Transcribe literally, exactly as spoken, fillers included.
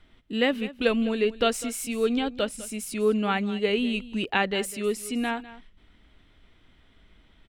Levi kple Mole tɔsisiwo nye tɔsisi siwo nɔ anyi ɣeyiɣi kpui aɖe siwo sina